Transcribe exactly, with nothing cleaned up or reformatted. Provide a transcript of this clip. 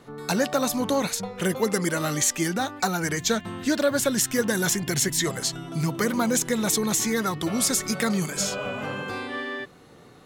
Alerta a las motoras. Recuerde mirar a la izquierda, a la derecha y otra vez a la izquierda en las intersecciones. No permanezca en la zona ciega de autobuses y camiones.